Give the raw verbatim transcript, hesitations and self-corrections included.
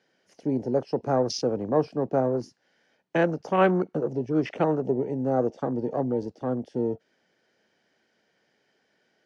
three intellectual powers, seven emotional powers. And the time of the Jewish calendar that we're in now, the time of the Omer, is a time to